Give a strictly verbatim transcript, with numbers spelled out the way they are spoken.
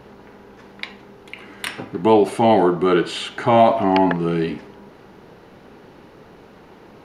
the bowl forward, but it's caught on the